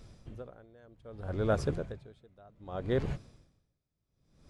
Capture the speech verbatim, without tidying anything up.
जर अन्याय आमच्यावर झालेला असेल तर त्याच्याविषयी दाद मागेल.